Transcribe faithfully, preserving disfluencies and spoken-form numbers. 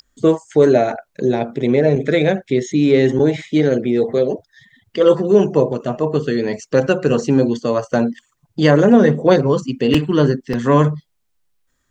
Eso fue la, la primera entrega, que sí es muy fiel al videojuego, que lo jugué un poco, tampoco soy un experto, pero sí me gustó bastante. Y hablando de juegos y películas de terror,